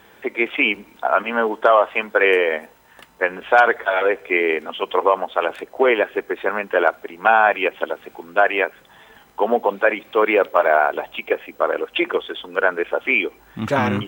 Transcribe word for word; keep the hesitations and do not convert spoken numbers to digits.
Es que sí, a mí me gustaba siempre pensar cada vez que nosotros vamos a las escuelas, especialmente a las primarias, a las secundarias, cómo contar historia para las chicas y para los chicos, es un gran desafío. Claro. Y